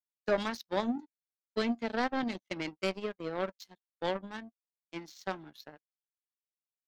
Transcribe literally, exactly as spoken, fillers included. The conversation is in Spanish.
Thomas Bond fue enterrado en el cementerio de Orchard Portman en Somerset.